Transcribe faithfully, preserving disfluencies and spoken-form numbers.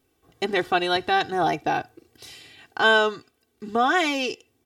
And they're funny like that, and I like that. Um, my